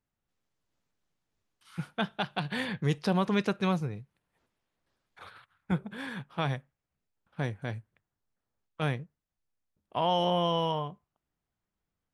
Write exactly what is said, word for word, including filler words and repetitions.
めっちゃまとめちゃってますね。はい。はい、はい。はい。ああ。